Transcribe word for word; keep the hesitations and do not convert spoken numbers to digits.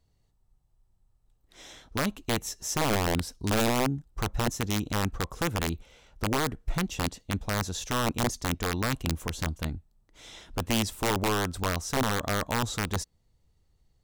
Like its synonyms leaning, propensity, and proclivity, the word penchant implies a strong instinct or liking for something. But these four words, while similar, are also distinct.